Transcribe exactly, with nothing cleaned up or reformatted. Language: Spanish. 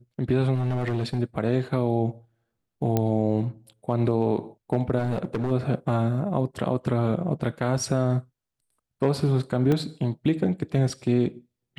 empiezas una nueva relación de pareja o, o cuando compras, te mudas a, a- a otra, a otra, a otra casa, todos esos cambios implican que tengas que